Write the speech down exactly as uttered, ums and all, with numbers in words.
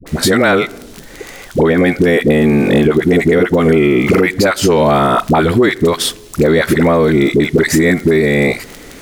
nacional, obviamente en, en lo que tiene que ver con el rechazo a, a los vetos que había firmado el, el presidente